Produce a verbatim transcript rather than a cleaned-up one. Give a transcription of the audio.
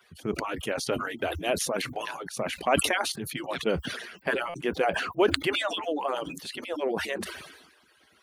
to the podcast on rate.net slash blog slash podcast if you want to head out and get that. What? Give me a little, um, just give me a little hint.